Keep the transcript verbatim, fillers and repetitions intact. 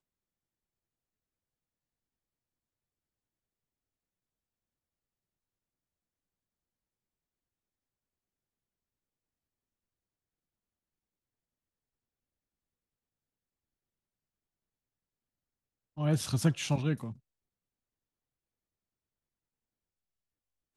Ouais, ce serait ça que tu changerais, quoi.